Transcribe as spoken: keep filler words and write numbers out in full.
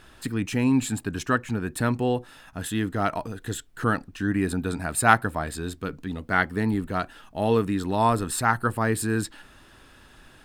basically changed since the destruction of the temple. Uh, so you've got, because current Judaism doesn't have sacrifices, but you know back then you've got all of these laws of sacrifices.